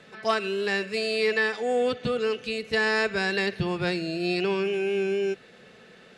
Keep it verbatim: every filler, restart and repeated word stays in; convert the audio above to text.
الذين أوتوا الكتاب لتبينن